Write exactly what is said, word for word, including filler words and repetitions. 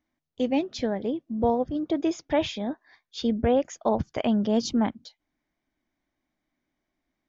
Eventually, bowing to this pressure, she breaks off the engagement.